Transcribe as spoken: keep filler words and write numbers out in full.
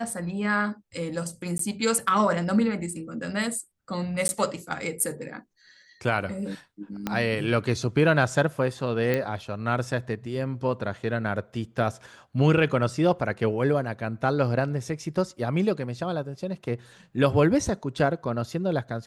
salía eh, los principios ahora, en dos mil veinticinco, ¿entendés? Con Spotify, etcétera. Claro. Eh, eh, lo que supieron hacer fue eso de ayornarse a este tiempo, trajeron artistas muy reconocidos para que vuelvan a cantar los grandes éxitos, y a mí lo que me llama la atención es que los volvés a escuchar conociendo las canciones